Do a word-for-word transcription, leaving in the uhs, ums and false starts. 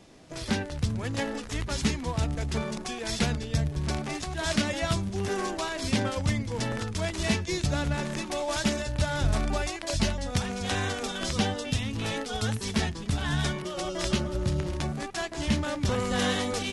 Mwenye kutiba ndimo atakutia ndani yake. Ishara ya mvua ni mawingu, kwenye giza lazima waseta. Kwa hivyo jamaa, mambo mengi kwa sitaki mambo. Sitaki mambo.